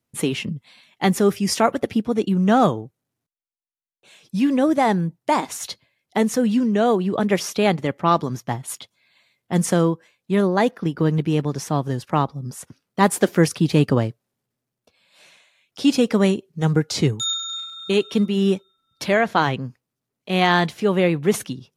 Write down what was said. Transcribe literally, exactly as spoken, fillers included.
sensation. And so if you start with the people that you know, you know them best. And so you know, you understand their problems best. And so you're likely going to be able to solve those problems. That's the first key takeaway. Key takeaway number two. It can be terrifying and feel very risky